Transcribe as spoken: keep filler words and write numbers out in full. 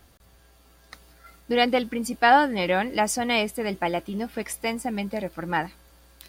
Durante el principado de Nerón, la zona este del Palatino fue extensamente reformada.